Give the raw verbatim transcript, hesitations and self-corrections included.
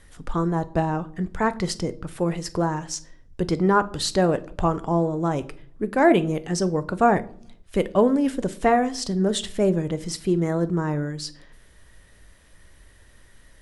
upon that bough, and practised it before his glass, but did not bestow it upon all alike, regarding it as a work of art, fit only for the fairest and most favoured of his female admirers.